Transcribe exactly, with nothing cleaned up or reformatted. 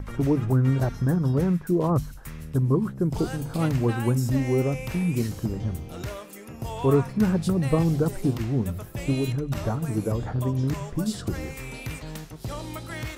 It was when that man ran to us. The most important time was when you were attending to him. For if you had not bound up his wounds, he would have died without having made peace with you.